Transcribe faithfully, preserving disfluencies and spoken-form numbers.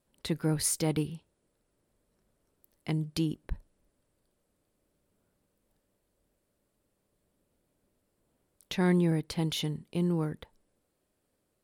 to grow steady and deep. Turn your attention inward.